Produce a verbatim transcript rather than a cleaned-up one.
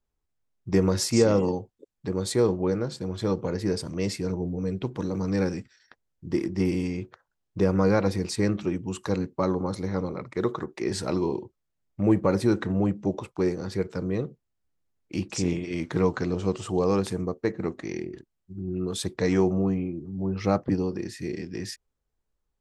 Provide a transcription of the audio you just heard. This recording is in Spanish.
Sí, demasiado, demasiado buenas, demasiado parecidas a Messi en algún momento por la manera de, de, de, de amagar hacia el centro y buscar el palo más lejano al arquero. Creo que es algo muy parecido que muy pocos pueden hacer también y sí, que creo que los otros jugadores, Mbappé, creo que no se cayó muy, muy rápido de ese, de ese